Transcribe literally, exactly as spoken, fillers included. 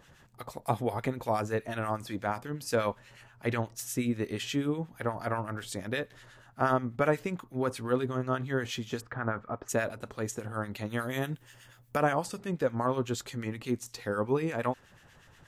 a, cl- a walk-in closet and an ensuite bathroom, so I don't see the issue. I don't I don't understand it. Um, but I think what's really going on here is she's just kind of upset at the place that her and Kenya are in. But I also think that Marlo just communicates terribly. I don't